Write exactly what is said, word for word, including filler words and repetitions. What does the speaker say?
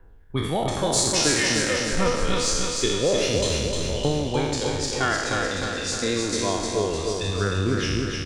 With one concentration of purpose, it walked all way to its character in the scales of our cause in revolution.